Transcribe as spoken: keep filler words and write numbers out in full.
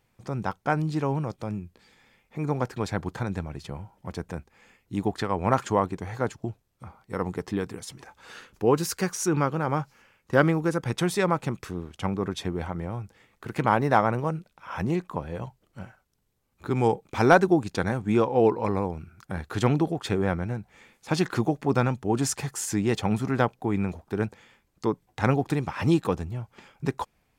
어떤 낯간지러운 어떤 행동 같은 거 잘 못하는데 말이죠. 어쨌든 이 곡 제가 워낙 좋아하기도 해가지고 어, 여러분께 들려드렸습니다. 버즈스캑스 음악은 아마 대한민국에서 배철수의 음악 캠프 정도를 제외하면 그렇게 많이 나가는 건 아닐 거예요. 네. 그 뭐 발라드 곡 있잖아요. We are all alone. 네, 그 정도 곡 제외하면은 사실 그 곡보다는 버즈스캑스의 정수를 담고 있는 곡들은 또 다른 곡들이 많이 있거든요. 근데